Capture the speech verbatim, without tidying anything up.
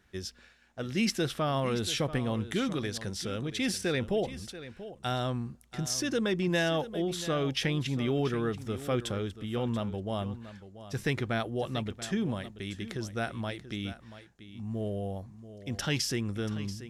is, at least as far as shopping on Google is concerned, which is still important, um, consider maybe now also changing the order of the photos beyond number one to think about what number two might be, because that might be more enticing than